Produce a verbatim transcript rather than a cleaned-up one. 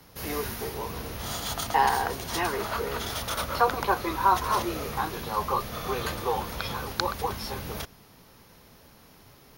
Beautiful woman. And very pretty. Tell me, Catherine, how, how he and Adele got really launched. What, what sent them?